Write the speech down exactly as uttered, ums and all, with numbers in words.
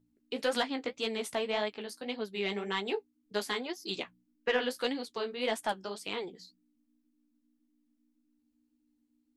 Entonces la gente tiene esta idea de que los conejos viven un año, dos años y ya. Pero los conejos pueden vivir hasta doce años.